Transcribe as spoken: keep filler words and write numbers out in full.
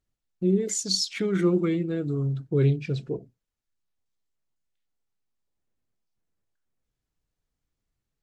E assistiu o jogo aí, né, do, do Corinthians, pô.